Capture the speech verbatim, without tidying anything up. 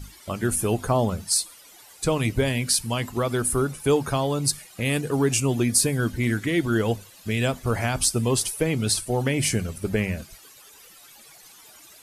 under Phil Collins. Tony Banks, Mike Rutherford, Phil Collins, and original lead singer Peter Gabriel made up perhaps the most famous formation of the band.